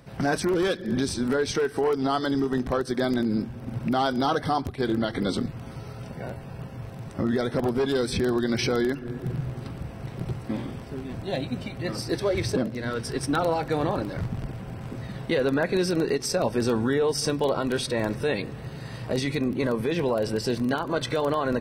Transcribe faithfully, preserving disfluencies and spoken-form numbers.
And that's really it. Just very straightforward, not many moving parts again, and not, not a complicated mechanism. Okay. We've got a couple videos here we're going to show you. Yeah, you can keep, it's, it's what you said, yeah. You know, it's, it's not a lot going on in there. Yeah, the mechanism itself is a real simple to understand thing. As you can, you know, visualize this, there's not much going on in the